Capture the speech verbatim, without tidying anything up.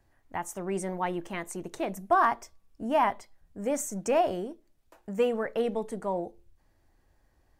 That's the reason why you can't see the kids. But yet, this day, they were able to go